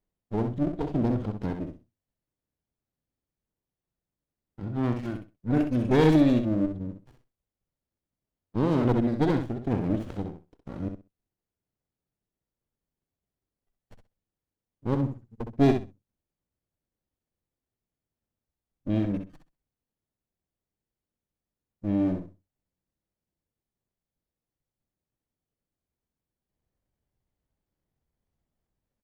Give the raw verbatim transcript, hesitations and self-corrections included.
هو انتوا اصلا بقالك فتره يا ابني. انا انا بالنسبه لي اه انا بالنسبه لي انشيلوتي ما بيعملش غلط يعني. برضه اوكي. امم امم